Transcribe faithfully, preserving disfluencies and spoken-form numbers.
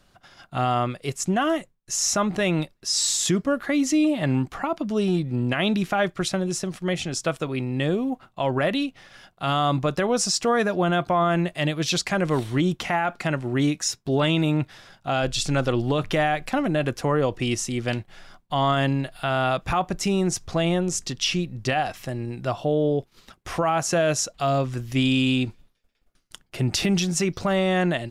Um, it's not something super crazy, and probably ninety-five percent of this information is stuff that we knew already. Um, but there was a story that went up on, and it was just kind of a recap, kind of re-explaining, uh, just another look at, kind of an editorial piece even, on uh, Palpatine's plans to cheat death and the whole process of the contingency plan and